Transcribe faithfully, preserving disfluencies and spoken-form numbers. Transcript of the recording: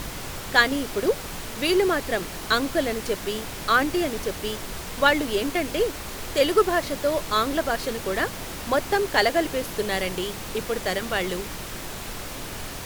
కానీ ఇప్పుడు వీళ్ళు మాత్రం అంకుల్ అని చెప్పి, ఆంటీ అని చెప్పి, వాళ్ళు ఏంటంటే తెలుగు భాషతో ఆంగ్ల భాషను కూడా మొత్తం కలగలిపేస్తున్నారండి ఇప్పుడు తరం వాళ్ళు.